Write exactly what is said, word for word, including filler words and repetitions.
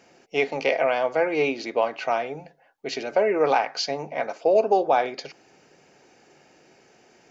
You can get around very easily by train, which is a very relaxing and affordable way to